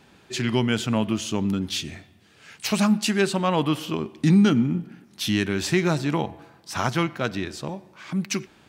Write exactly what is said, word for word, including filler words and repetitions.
즐거움에서는 얻을 수 없는 지혜, 초상집에서만 얻을 수 있는 지혜를 세 가지로 사 절까지 해서 함축